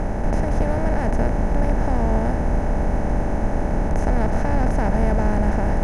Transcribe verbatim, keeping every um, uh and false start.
ฉันคิดว่ามันอาจจะไม่พอสำหรับค่ารักษาพยาบาลนะคะ